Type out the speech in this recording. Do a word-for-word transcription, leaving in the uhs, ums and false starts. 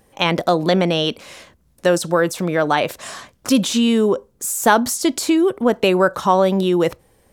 and eliminate those words from your life. Did you substitute what they were calling you with